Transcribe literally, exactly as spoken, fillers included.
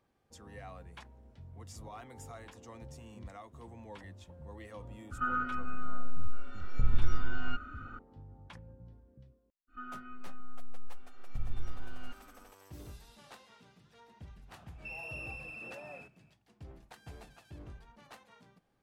to reality, which is why I'm excited to join the team at Alcova Mortgage, where we help you score the perfect home.